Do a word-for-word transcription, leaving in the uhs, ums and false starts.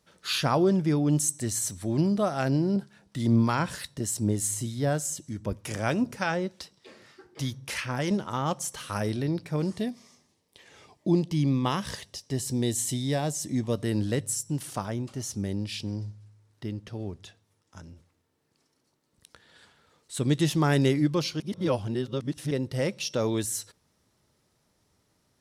Schauen wir uns das Wunder an, die Macht des Messias über Krankheit, die kein Arzt heilen konnte, und die Macht des Messias über den letzten Feind des Menschen, den Tod, an. Somit ist meine Überschrift ja nicht mit für einen Text aus